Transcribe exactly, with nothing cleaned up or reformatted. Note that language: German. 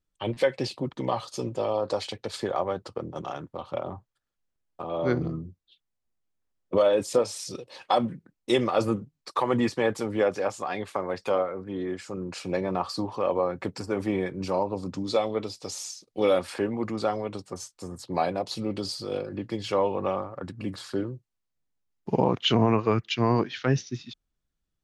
handwerklich gut gemacht sind, da da steckt da viel Arbeit drin dann einfach, ja. Ja. Ähm, aber ist das ähm, eben, also Comedy ist mir jetzt irgendwie als Erstes eingefallen, weil ich da irgendwie schon schon länger nach suche, aber gibt es irgendwie 'n Genre, wo du sagen würdest, das oder 'n Film, wo du sagen würdest, das das ist mein absolutes, äh, Lieblingsgenre oder Lieblingsfilm? Boah, Genre, Genre, ich weiß nicht, ich